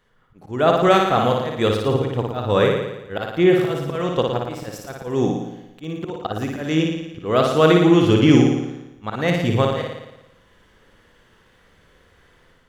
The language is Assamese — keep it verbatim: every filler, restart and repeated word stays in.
ঘূৰা-ফুৰা কামতে ব্যস্ত হৈ থকা হয়, ৰাতিৰ সাঁজ বাৰু তথাপি চেষ্টা কৰোঁ, কিন্তু আজিকালি ল'ৰা-ছোৱালীবোৰো যদিও মানে সিহঁতে